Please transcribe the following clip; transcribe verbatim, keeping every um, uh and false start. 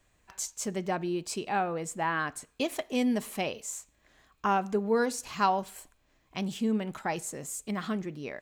to the W T O is that if in the face of the worst health and human crisis in one hundred years,